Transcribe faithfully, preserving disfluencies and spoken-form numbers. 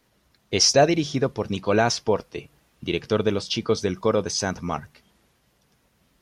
Está dirigido por Nicolas Porte, director de los chicos del coro de Saint-Marc.